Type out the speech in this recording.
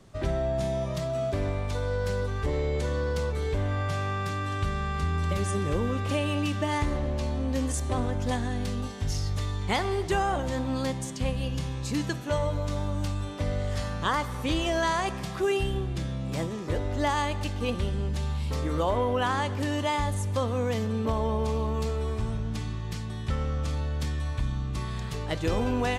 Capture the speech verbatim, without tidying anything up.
There's an old Ceilidh band in the spotlight, and darling, let's take to the floor. I feel like a queen, you look like a king. You're all I could ask for and more. I don't wear